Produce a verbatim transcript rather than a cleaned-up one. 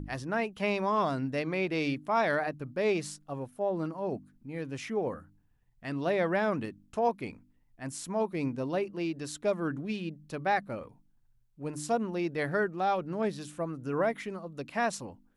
As night came on, they made a fire at the base of a fallen oak near the shore, and lay around it, talking and smoking the lately discovered weed tobacco, when suddenly they heard loud noises from the direction of the castle,